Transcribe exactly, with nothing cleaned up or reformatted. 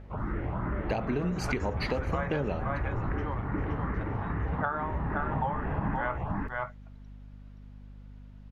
Dublin ist die Hauptstadt von Irland.